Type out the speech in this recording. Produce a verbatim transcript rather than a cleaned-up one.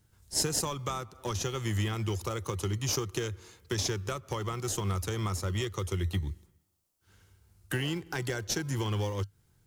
سه سال بعد عاشق ویویان دختر کاتولیکی شد که به شدت پایبند سنت‌های مذهبی کاتولیکی بود. گرین اگرچه دیوانه‌وار